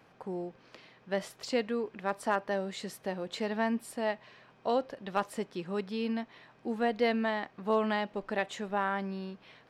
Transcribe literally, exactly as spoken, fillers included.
Slováků ve středu dvacátého šestého července od dvaceti hodin uvedeme volné pokračování